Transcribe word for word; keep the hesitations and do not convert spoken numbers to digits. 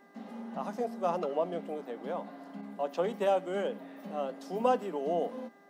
학생 수가 한 오만 명 정도 되고요. 어, 저희 대학을 어, 두 마디로